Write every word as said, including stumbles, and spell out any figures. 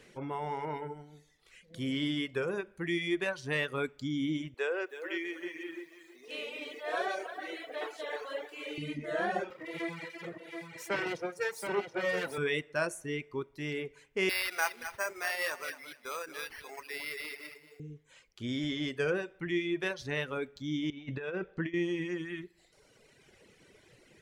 Qui de plus bergère, qui de plus, qui de plus bergère, qui de plus. Saint-Joseph son père est à ses côtés, et Marie ta mère lui donne son lait. Qui de plus bergère, qui de plus.